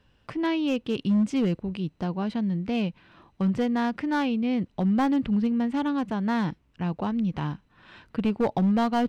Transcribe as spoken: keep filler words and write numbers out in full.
큰아이에게 인지 왜곡이 있다고 하셨는데 언제나 큰아이는 엄마는 동생만 사랑하잖아 라고 합니다. 그리고 엄마가